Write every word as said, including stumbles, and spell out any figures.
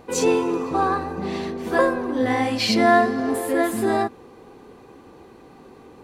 情话，风来声瑟瑟。